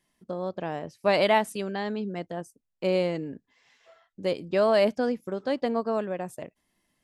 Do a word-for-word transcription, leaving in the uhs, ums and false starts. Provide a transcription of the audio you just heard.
todo otra vez. Fue, era así una de mis metas. En, de, yo esto disfruto y tengo que volver a hacer.